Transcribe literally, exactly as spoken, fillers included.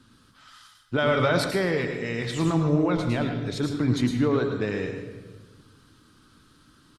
La verdad es que es una muy buena señal. Es el principio de, de